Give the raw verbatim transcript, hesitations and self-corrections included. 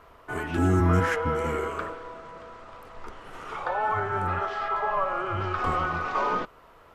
Berlin nicht mehr.